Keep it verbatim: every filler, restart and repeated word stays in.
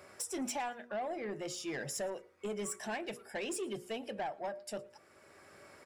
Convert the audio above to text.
in town earlier this year, so it is kind of crazy to think about what took